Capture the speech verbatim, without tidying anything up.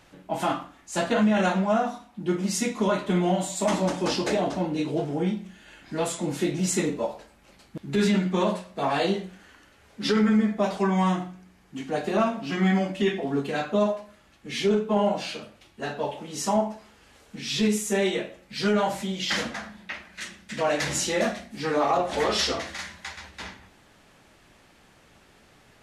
Enfin, ça permet à l'armoire de glisser correctement sans entrechoquer, entendre des gros bruits lorsqu'on fait glisser les portes. Deuxième porte, pareil, je ne me mets pas trop loin du placard, je mets mon pied pour bloquer la porte, je penche la porte coulissante, j'essaye, je l'enfiche dans la glissière, je la rapproche.